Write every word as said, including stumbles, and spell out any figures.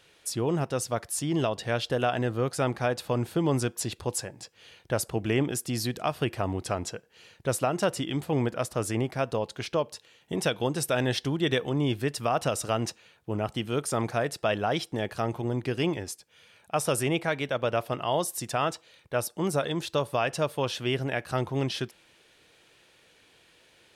Hat das Vakzin laut Hersteller eine Wirksamkeit von fünfundsiebzig Prozent. Das Problem ist die Südafrika-Mutante. Das Land hat die Impfung mit AstraZeneca dort gestoppt. Hintergrund ist eine Studie der Uni Witwatersrand, wonach die Wirksamkeit bei leichten Erkrankungen gering ist. AstraZeneca geht aber davon aus, Zitat, dass unser Impfstoff weiter vor schweren Erkrankungen schützt.